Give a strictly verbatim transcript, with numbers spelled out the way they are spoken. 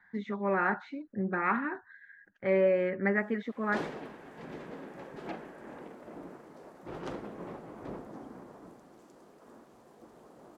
de chocolate em barra, é, mas aquele chocolate...